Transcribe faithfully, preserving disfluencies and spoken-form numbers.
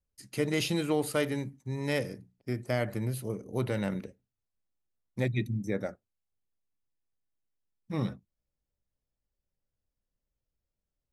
Kendi eşiniz olsaydı ne derdiniz o, o dönemde? Ne dediniz ya da? Hı,